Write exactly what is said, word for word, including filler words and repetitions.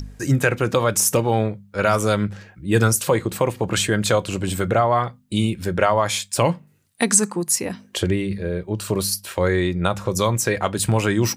interpretować z tobą razem jeden z twoich utworów. Poprosiłem cię o to, żebyś wybrała i wybrałaś co? Egzekucję. Czyli y, utwór z twojej nadchodzącej, a być może już